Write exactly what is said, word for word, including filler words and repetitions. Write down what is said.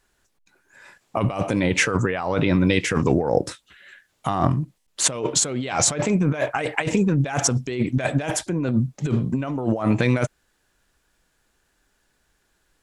about the nature of reality and the nature of the world. Um, so, so yeah, so I think that, that I, I think that that's a big, that that's been the, the number one thing that's